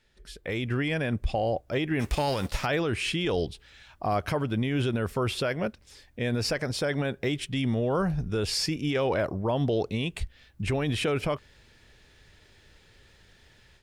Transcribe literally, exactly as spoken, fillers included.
Adrian and Paul, Adrian Paul and Tyler Shields uh, covered the news in their first segment. In the second segment, H D Moore, the C E O at Rumble Incorporated, joined the show to talk